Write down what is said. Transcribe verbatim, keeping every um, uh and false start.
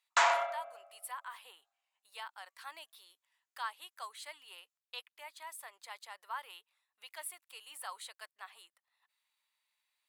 गुंतागुंतीचा आहे, या अर्थाने की काही कौशल्ये एकट्याच्या संचाच्या द्वारे विकसित केली जाऊ शकत नाहीत.